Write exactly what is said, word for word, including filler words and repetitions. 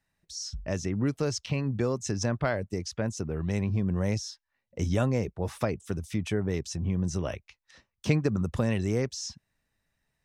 As a ruthless king builds his empire at the expense of the remaining human race, a young ape will fight for the future of apes and humans alike. Kingdom of the Planet of the Apes.